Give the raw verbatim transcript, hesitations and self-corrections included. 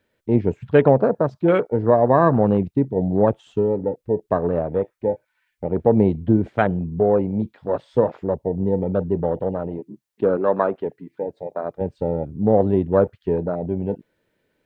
Et je suis très content parce que je vais avoir mon invité pour moi tout seul là, pour parler avec. Je n'aurai pas mes deux fanboys Microsoft là, pour venir me mettre des bâtons dans les roues. Que là, Mike et Fred sont en train de se mordre les doigts puis que dans deux minutes,